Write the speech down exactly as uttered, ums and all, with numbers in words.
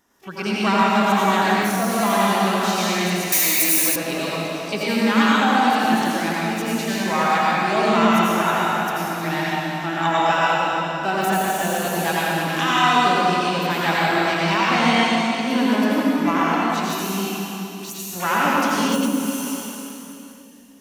for getting brought up on that. I'm so glad that you're sharing experiences with you. If you're not following us on Instagram, please make sure you are. I will not subscribe. We're going to learn all about bonus episodes that we have coming out. You'll be able to find out where they happen. You know, there's a lot of juicy, sprout